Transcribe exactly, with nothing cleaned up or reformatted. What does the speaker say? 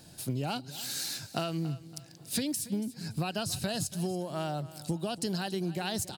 Ja? Ähm, Pfingsten war das Fest, wo, äh, wo Gott den Heiligen Geist